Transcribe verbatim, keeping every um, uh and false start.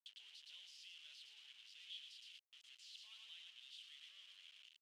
supports L C M S organizations with its Spotlight Ministry program.